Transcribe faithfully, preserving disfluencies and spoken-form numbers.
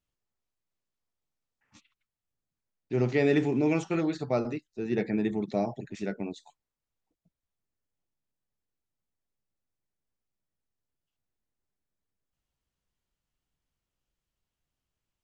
Yo creo que Nelly Furtado, no conozco a Lewis Capaldi, entonces diría que Nelly Furtado, porque sí la conozco.